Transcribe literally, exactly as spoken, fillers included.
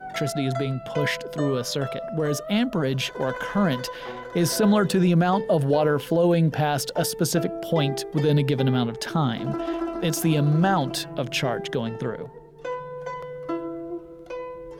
Electricity is being pushed through a circuit, whereas amperage, or current, is similar to the amount of water flowing past a specific point within a given amount of time. It's the amount of charge going through.